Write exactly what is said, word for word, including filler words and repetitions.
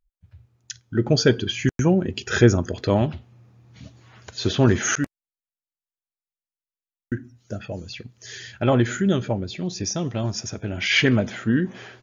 Le concept suivant, et qui est très important, ce sont les flux d'informations. Alors les flux d'informations, c'est simple, hein, ça s'appelle un schéma de flux.